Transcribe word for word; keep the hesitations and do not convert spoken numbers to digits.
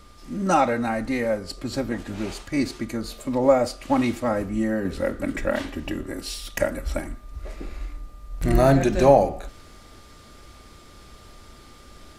not an idea specific to this piece, because for the last twenty-five years I've been trying to do this kind of thing. And I'm the dog.